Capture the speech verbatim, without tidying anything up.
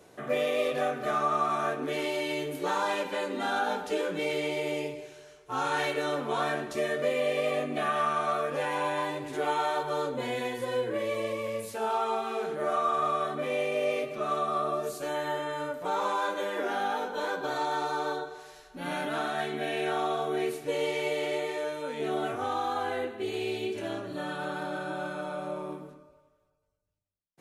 The reign of God means life and love to me. I don't want to be in doubt and troubled misery, so draw me closer, Father up above, that I may always feel your heartbeat of love.